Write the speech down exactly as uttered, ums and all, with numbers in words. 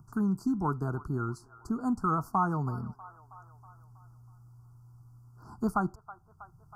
green keyboard that appears to enter a file name. If I